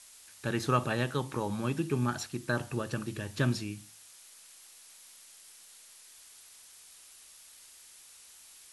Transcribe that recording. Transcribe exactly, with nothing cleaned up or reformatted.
Dari Surabaya ke Bromo itu cuma sekitar dua jam tiga jam sih.